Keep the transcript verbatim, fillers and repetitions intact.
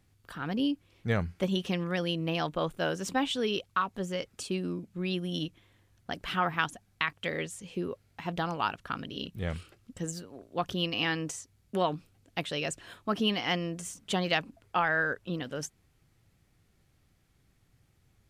comedy. Yeah. That he can really nail both those, especially opposite to really like powerhouse actors who have done a lot of comedy. Yeah. Because Joaquin and, well, actually, I guess, Joaquin and Johnny Depp are, you know, those